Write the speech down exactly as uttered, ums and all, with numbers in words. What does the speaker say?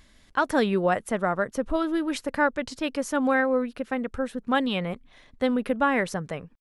"I'll tell you what," said Robert. "Suppose we wish the carpet to take us somewhere where we could find a purse with money in it. Then we could buy her something."